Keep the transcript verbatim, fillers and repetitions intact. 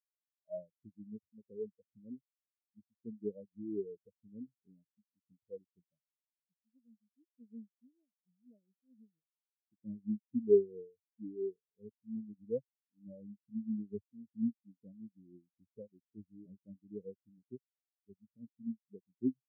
à poser notre matériel personnel, le système de radio euh, personnel, et ensuite ils sont prêts à le faire. Ce véhicule, vous l'avez fait au début. C'est un véhicule euh, qui est relativement modulaire. On a une innovation qui nous permet de, de faire des projets avec un délai relativement court. Il y a différentes cellules qui la composent.